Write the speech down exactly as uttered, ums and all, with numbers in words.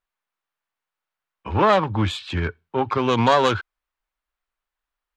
В августе около малых